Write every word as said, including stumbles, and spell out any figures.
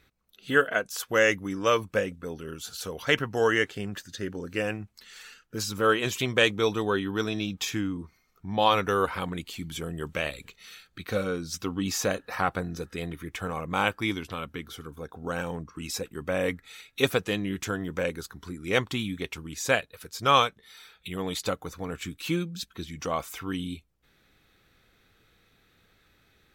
Here at Swag, we love bag builders, so Hyperborea came to the table again. This is a very interesting bag builder where you really need to monitor how many cubes are in your bag, because the reset happens at the end of your turn automatically. There's not a big sort of like round reset your bag. If at the end of your turn your bag is completely empty, you get to reset. If it's not, and you're only stuck with one or two cubes because you draw three